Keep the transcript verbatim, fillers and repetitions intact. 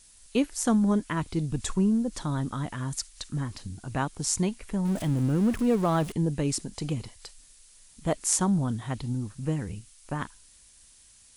If someone acted between the time I asked Matten about the snake film and the moment we arrived in the basement to get it, that someone had to move very fast.